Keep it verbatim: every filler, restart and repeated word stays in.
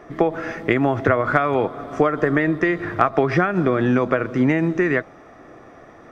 Hemos trabajado fuertemente apoyando en lo pertinente de